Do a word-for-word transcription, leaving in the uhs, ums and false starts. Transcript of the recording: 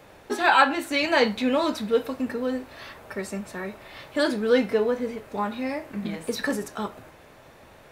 Sorry, I've been saying that Juno looks really fucking good with cursing. Sorry, he looks really good with his blonde hair. Yes, it's because it's up.